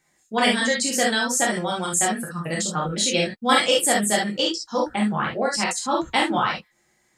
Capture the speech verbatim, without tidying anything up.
one eight hundred two seven zero seven one one seven for confidential help in Michigan. one eight seven seven eight HOPE N Y or text HOPE N Y.